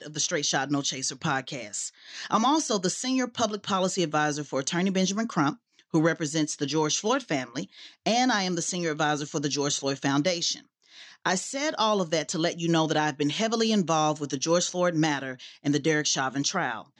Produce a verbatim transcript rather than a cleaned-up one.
of the Straight Shot No Chaser podcast. I'm also the Senior Public Policy Advisor for Attorney Benjamin Crump, who represents the George Floyd family, and I am the Senior Advisor for the George Floyd Foundation. I said all of that to let you know that I've been heavily involved with the George Floyd matter and the Derek Chauvin trial.